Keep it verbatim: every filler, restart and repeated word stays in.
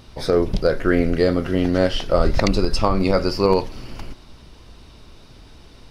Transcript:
Also, that green, gamma green mesh. Uh, you come to the tongue, you have this little